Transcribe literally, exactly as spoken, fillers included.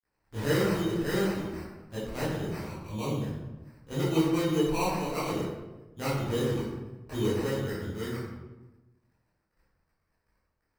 The Pharisees and Sadducees had factions among them, and it was when the apostle Eliot got together to effect their conversion.